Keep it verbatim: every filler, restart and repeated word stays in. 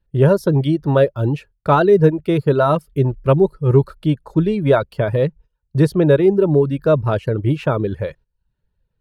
यह संगीतमय अंश काले धन के खिलाफ इन प्रमुख रुख की खुली व्याख्या है, जिसमें नरेंद्र मोदी का भाषण भी शामिल है।